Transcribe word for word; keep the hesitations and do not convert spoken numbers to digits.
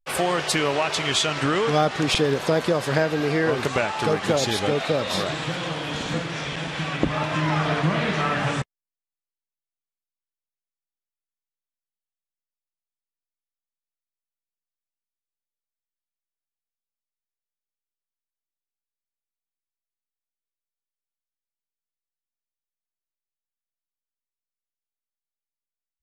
Forward to uh, watching your son Drew. Well, I appreciate it. Thank you all for having me here. Welcome back to Go Cubs. You, Go Cubs. All right.